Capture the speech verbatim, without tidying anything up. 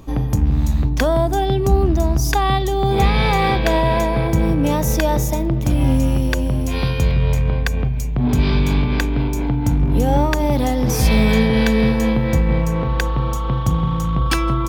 Todo el mundo saludaba, me hacía sentir. Yo era el sol.